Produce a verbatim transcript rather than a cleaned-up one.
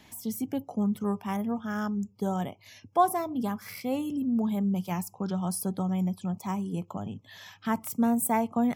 دسترسی به کنترل پنل رو هم داره. بازم میگم خیلی مهمه که از کجا هاست دامینتون رو تهیه کنین. حتما سعی کنین